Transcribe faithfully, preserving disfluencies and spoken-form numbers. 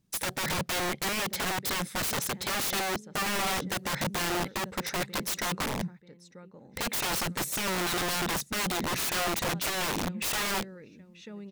that there had been any attempt of resuscitation or that there had been a protracted struggle. Pictures of the scene in Amanda's body were shown to a jury, showing